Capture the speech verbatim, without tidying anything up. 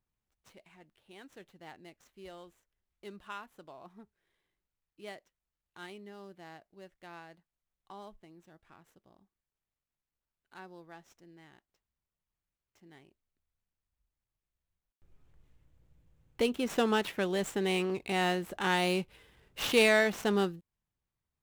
to add cancer to that mix feels impossible. Yet I know that with God, all things are possible. I will rest in that tonight. Thank you so much for listening as I share some of